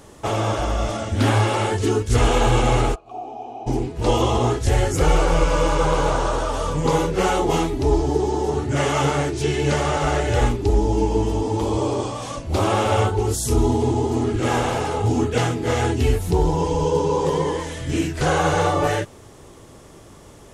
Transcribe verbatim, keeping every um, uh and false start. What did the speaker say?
Najuta kumpoteza mwanga wangu na njia yangu, kwa busula udanganyifu ikawe